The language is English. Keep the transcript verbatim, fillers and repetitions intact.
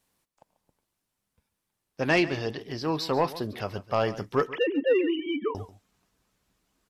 The neighbourhood is also often covered by the Brook.